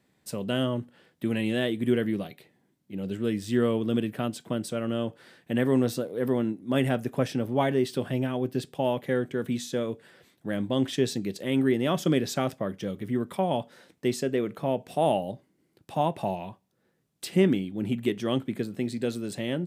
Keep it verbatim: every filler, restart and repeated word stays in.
settle down, doing any of that. You could do whatever you like. You know, there's really zero limited consequence, so I don't know. And everyone was like, everyone might have the question of why do they still hang out with this Paul character if he's so rambunctious and gets angry. And they also made a South Park joke. If you recall, they said they would call Paul, Paw Paw, Timmy when he'd get drunk because of things he does with his hands.